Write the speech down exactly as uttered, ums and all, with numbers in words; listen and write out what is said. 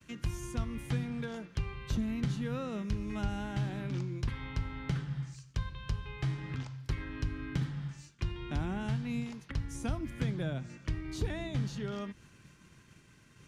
It's something to change your mind. I need something to change your mind.